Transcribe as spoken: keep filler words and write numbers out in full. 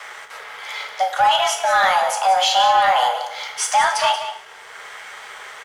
The greatest minds in machine learning still take